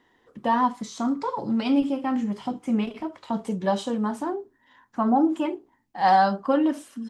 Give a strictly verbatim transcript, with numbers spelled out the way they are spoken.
بتاعها في الشنطة، وبما انك كده كده مش بتحطي ميك اب، بتحطي بلاشر مثلا، فممكن آه كل ف-